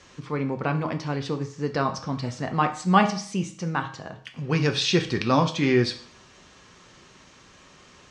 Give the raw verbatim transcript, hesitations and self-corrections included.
for anymore, but I'm not entirely sure this is a dance contest, and it might might have ceased to matter. We have shifted. Last year's